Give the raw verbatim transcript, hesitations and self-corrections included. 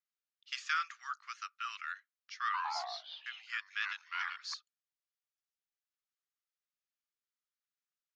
He found work with a builder, Charles, whom he had met in Mars.